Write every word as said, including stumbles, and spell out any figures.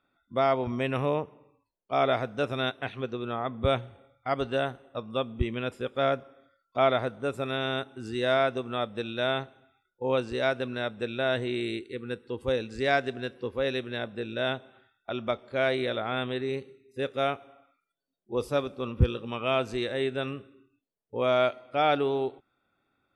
باب منه قال حدثنا أحمد بن عبة عبدة الضبي من الثقات قال حدثنا زياد بن عبد الله وهو زياد بن عبد الله ابن الطفيل زياد بن الطفيل بن عبد الله البكائي العامري ثقة وثبت في المغازي أيضا. وقالوا